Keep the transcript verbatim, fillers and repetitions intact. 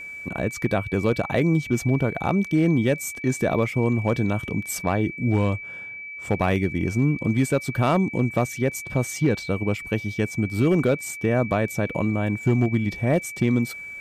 als gedacht. Der sollte eigentlich bis Montagabend gehen, jetzt ist er aber schon heute Nacht um zwei Uhr vorbei gewesen. Und wie es dazu kam und was jetzt passiert, darüber spreche ich jetzt mit Sören Götz, der bei Zeit Online für Mobilitätsthemen